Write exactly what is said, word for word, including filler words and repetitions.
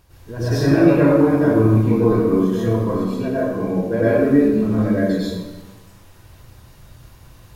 La cerámica cuenta con un equipo de producción conocida como Verde y Manuel Galleso.